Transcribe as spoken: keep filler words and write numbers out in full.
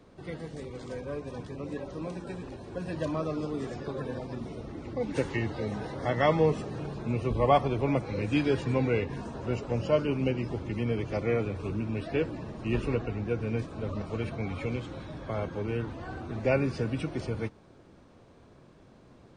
Jefe de Delegación del director, no sé cuál es el llamado al nuevo director general del Ministerio. Que eh, hagamos nuestro trabajo de forma medida, es un hombre responsable, un médico que viene de carrera dentro del mismo S T E P y eso le permitirá tener las mejores condiciones para poder dar el servicio que se requiere.